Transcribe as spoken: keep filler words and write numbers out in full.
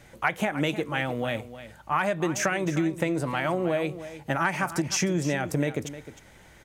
I can't make it my own way. I have been trying to do things in my own way, and I have to choose now to make a